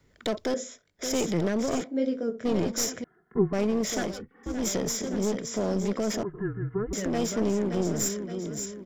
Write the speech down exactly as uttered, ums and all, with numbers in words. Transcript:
Doctors said the number of medical clinics providing such services would fall because of the licensing rules.